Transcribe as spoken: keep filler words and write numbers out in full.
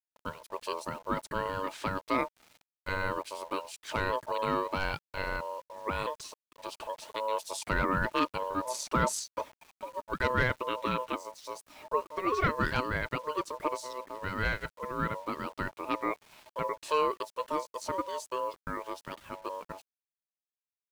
right, which is like what's going with Shelter, uh, which is a bit strange. We know that um, Red just continues to skyrocket, and it's just, we're gonna happen in that, because it's just, well, there is ever gonna happen, we get some criticism, because we're ready, we're ready, we're ready, we're ready, number two, it's because some of these things are just not happening.